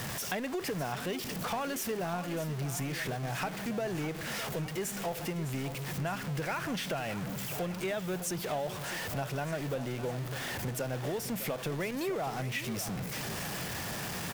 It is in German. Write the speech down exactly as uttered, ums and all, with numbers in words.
Eine gute Nachricht, Corlys Velaryon, die Seeschlange, hat überlebt und ist auf dem Weg nach Drachenstein. Und er wird sich auch nach langer Überlegung mit seiner großen Flotte Rhaenyra anschließen.